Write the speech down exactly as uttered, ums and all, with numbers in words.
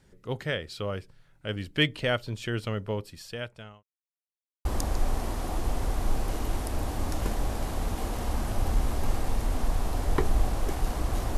Okay, so I, I have these big captain chairs on my boats. He sat down.